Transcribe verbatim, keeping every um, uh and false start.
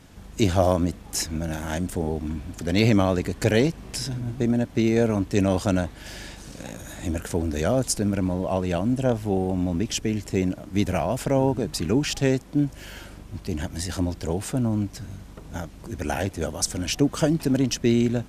Ich habe mit einem von, von den ehemaligen geredet bei einem Bier und die nachher äh, haben wir gefunden, ja, jetzt tun wir mal alle anderen, die mal mitgespielt haben, wieder anfragen, ob sie Lust hätten. Und dann hat man sich einmal getroffen und äh, überlegt, ja, was für ein Stück könnten wir spielen.